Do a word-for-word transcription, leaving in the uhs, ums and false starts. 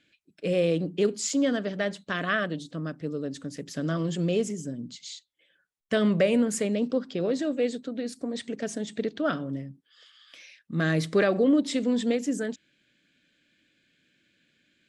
É, eu tinha, na verdade, parado de tomar pílula anticoncepcional uns meses antes. Também não sei nem porquê. Hoje eu vejo tudo isso como uma explicação espiritual, né? Mas, por algum motivo, uns meses antes,